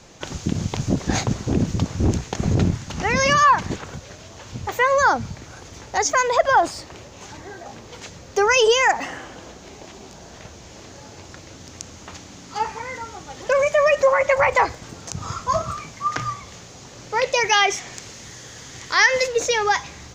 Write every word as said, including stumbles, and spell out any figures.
There they are! I found them! I just found the hippos! They're right here! I heard them! They're right there, right there, right there, right there! Oh my God! Right there, guys! I don't think you see them, but